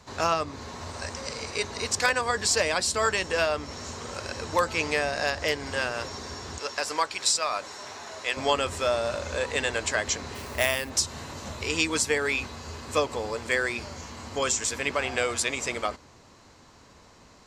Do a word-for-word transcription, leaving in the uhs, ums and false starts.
Um, it, it's kind of hard to say. I started um, working uh, in uh, as a Marquis de Sade in one of uh, in an attraction, and he was very vocal and very boisterous. If anybody knows anything about